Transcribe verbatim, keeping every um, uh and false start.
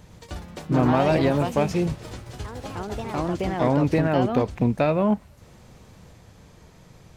Mamada ya no es fácil. Aún tiene autoapuntado.